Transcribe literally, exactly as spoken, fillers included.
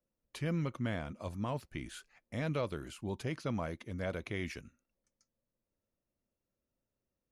Tim McMahon of Mouthpiece and others will take the mic in that occasion.